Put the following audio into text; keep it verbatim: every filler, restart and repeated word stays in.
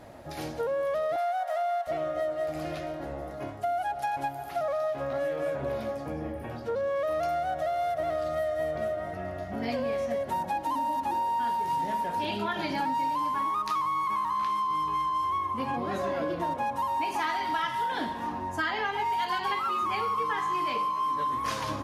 नहीं सारे बात सुन, सारे वाले अलग अलग पीस दे, उनके पास नहीं दे।